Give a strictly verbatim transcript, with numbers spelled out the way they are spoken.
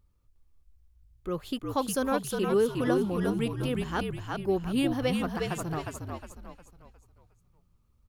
প্ৰশিক্ষকজনৰ খেলুৱৈসুলভ মনোবৃত্তিৰ ভাৱ গভীৰভাৱে হতাশাজনক।